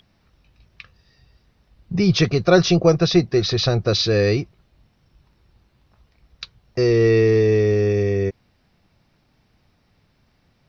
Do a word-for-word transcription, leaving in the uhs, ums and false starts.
dice che tra il cinquantasette e il sessantasei eh,